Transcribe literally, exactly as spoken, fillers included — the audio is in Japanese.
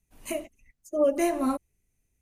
そう、でも、